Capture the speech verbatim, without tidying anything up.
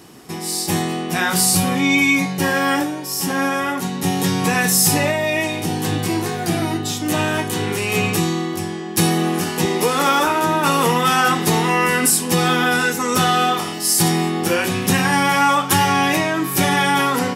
How sweet the sound that saved a wretch like me. Whoa, I once was lost, but now